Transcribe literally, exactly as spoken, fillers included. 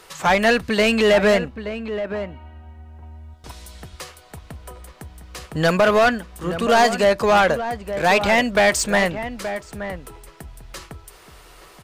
Final playing eleven. Playing eleven. Number one, Ruturaj Gaikwad, right hand batsman.